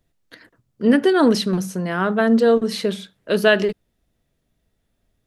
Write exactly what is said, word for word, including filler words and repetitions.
Neden alışmasın ya? Bence alışır. Özellikle